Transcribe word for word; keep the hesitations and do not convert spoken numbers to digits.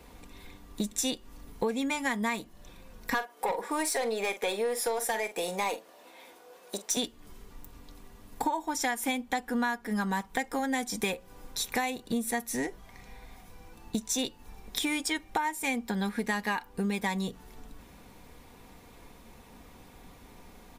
いち、折り目がない、かっこ封書に入れて郵送されていない。いち、候補者選択マークが全く同じで機械印刷。いち、きゅうじゅっパーセント の札が梅田に。